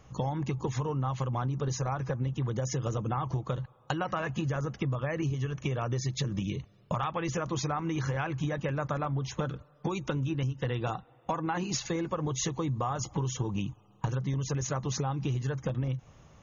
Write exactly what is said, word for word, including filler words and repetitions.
कौम के कुफ्र और नाफरमानी पर इसरार करने की वजह से गजबनाक होकर अल्लाह ताला की इजाजत के बगैर ही हिजरत के इरादे से चल दिए। और आप अलैहिस्सलाम ने यह ख्याल किया कि अल्लाह ताला मुझ पर कोई तंगी नहीं करेगा और ना ही इस फेल पर मुझसे कोई बाज पुरुष होगी। हजरत यूनुस अलैहिस्सलाम के हिजरत करने